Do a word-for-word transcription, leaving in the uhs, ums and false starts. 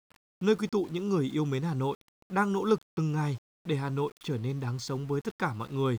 nơi quy tụ những người yêu mến Hà Nội, đang nỗ lực từng ngày để Hà Nội trở nên đáng sống với tất cả mọi người.